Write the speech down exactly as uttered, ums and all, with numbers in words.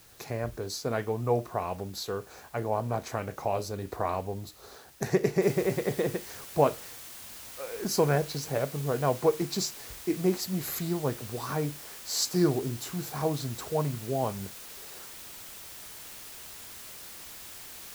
campus. And I go, no problem, sir. I go, I'm not trying to cause any problems. But, uh, so that just happened right now. But it just, it makes me feel like, why still in two thousand twenty-one